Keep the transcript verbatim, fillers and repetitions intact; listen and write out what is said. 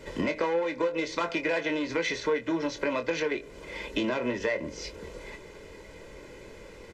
Neka u ovoj godini svaki građanin izvrši svoju dužnost prema državi i narodnoj zajednici.